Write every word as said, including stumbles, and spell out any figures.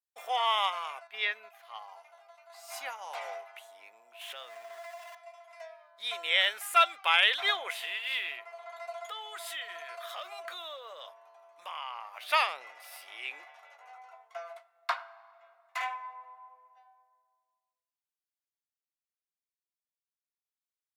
花边草，笑平生。一年三百六十日，都是横戈马上行。